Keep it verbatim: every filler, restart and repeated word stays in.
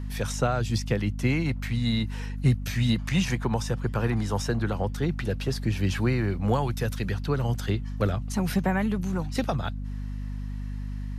faire ça jusqu'à l'été et puis, et, puis, et puis je vais commencer à préparer les mises en scène de la rentrée et puis la pièce que je vais jouer moi au Théâtre Hébertot à la rentrée. Voilà. Ça vous fait pas mal de boulot. C'est pas mal.